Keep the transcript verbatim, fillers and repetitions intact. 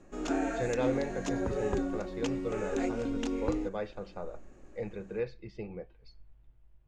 Generalment aquestes instal·lacions donen alçades de suport de baixa alçada, entre tres i cinc metres.